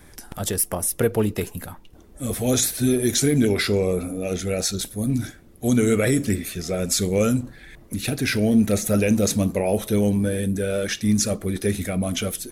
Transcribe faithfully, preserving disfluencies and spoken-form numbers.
acest pas spre Politehnica? A fost extrem de ușor, aș vrea să spun, ohne überheblich sein zu wollen. Ich hatte schon das Talent, das man brauchte, um in der Stienzer Polytechnica-Mannschaft